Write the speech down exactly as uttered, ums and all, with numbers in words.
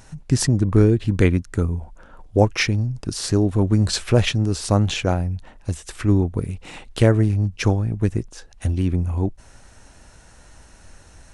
Kissing the bird, he bade it go, watching the silver wings flash in the sunshine as it flew away, carrying joy with it and leaving hope.